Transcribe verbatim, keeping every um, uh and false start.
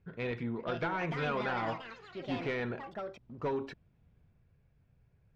And if you are dying to know now, you can go to